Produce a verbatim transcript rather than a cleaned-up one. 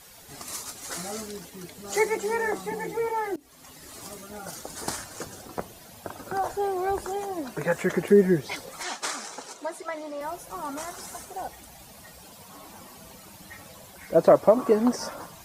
Trick-or-treaters! Trick-or-treaters! Real soon, real soon! We got trick-or-treaters! Want to see my new nails? Oh man, I just fucked it up. That's our pumpkins.